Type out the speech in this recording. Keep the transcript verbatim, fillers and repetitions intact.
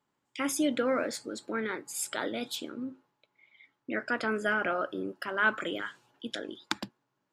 Cassiodorus was born at Scallecchium, near Catanzaro in Calabria, Italy.